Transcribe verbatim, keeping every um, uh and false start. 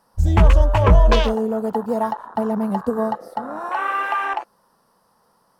Si yo son colones. Yo te doy lo que tú quieras, bailame en el tubo.